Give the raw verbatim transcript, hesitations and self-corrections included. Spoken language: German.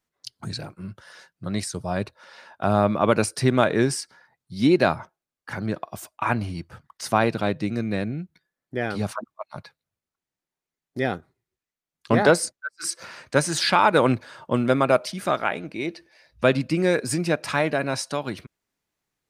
Und ich sage: „Hm, noch nicht so weit.“ Ähm, aber das Thema ist, jeder kann mir auf Anhieb zwei, drei Dinge nennen, die Ja. er verloren hat. Ja. Und Ja. das das ist das ist schade und und wenn man da tiefer reingeht weil die Dinge sind ja Teil deiner Story. Ich